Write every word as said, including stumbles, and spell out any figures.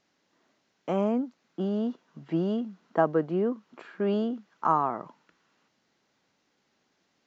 N E V W three R